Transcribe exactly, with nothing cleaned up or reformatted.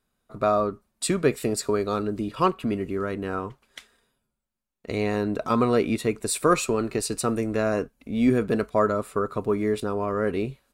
about two big things going on in the haunt community right now. And I'm going to let you take this first one because it's something that you have been a part of for a couple years now already.